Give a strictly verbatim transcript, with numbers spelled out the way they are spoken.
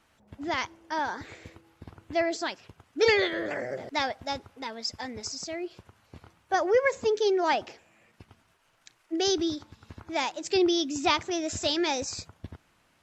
that uh there was like that that that was unnecessary. But we were thinking like maybe that it's going to be exactly the same as